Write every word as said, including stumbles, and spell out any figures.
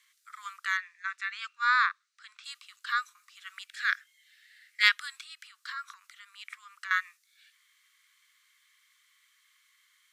รวมกันเราจะเรียกว่าพื้นที่ผิวข้างของพีระมิดค่ะและพื้นที่ผิวข้างของพีระมิดรวมกัน